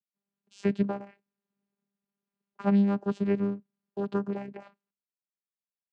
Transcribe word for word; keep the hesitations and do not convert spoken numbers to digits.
咳払い。髪が擦れる音ぐらいだ。